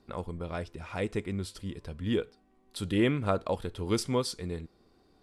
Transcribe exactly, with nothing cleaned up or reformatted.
auch im Bereich der Hightech-Industrie etabliert. Zudem hat auch der Tourismus in den